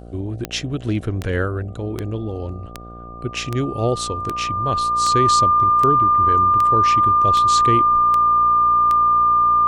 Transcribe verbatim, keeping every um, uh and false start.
knew that she would leave him there and go in alone, but she knew also that she must say something further to him before she could thus escape.